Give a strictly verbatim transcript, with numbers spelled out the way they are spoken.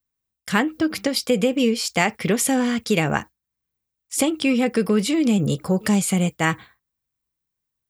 監督としてデビューした黒澤明は、せんきゅうひゃくごじゅうねんに公開された